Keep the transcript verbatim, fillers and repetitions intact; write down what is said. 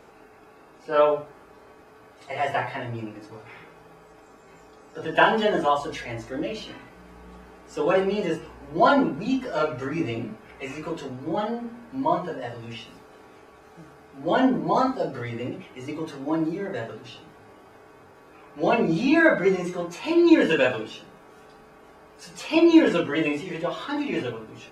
So it has that kind of meaning as well. But the danjen is also transformation. So what it means is one week of breathing is equal to one month of evolution. One month of breathing is equal to one year of evolution. One year of breathing is equal to ten years of evolution. So ten years of breathing is equal to one hundred years of evolution.